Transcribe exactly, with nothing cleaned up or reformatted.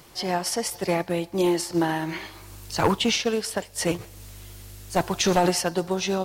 Bratia a sestry, aby dnes sme sa utešili v srdci, započúvali sa do Božieho